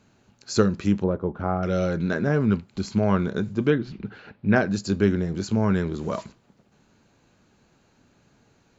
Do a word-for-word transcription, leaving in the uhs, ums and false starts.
certain people like Okada, and not, not even the, the smaller, the big, not just the bigger names, the smaller names as well.